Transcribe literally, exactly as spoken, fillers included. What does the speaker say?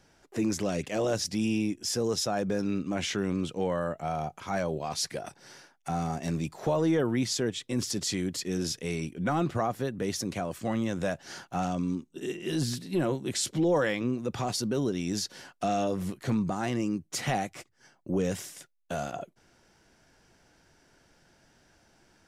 things like L S D, psilocybin mushrooms, or uh, ayahuasca. Uh, and the Qualia Research Institute is a nonprofit based in California that um, is, you know, exploring the possibilities of combining tech with uh,